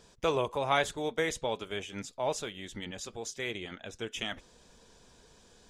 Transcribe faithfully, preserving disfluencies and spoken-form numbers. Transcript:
The local high school baseball divisions also use Municipal Stadium as their championship.